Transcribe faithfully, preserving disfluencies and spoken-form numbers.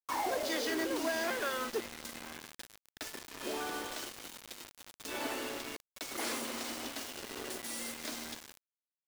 Magician in the world!